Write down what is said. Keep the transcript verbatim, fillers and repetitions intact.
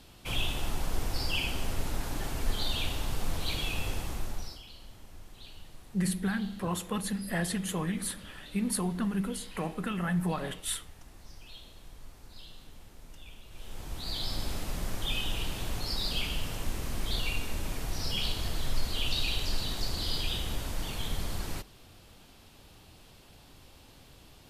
This plant prospers in acid soils in South America's tropical rainforests.